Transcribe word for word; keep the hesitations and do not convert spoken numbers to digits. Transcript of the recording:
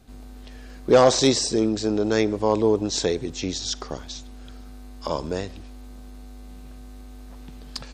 We ask these things in the name of our Lord and Saviour, Jesus Christ. Amen.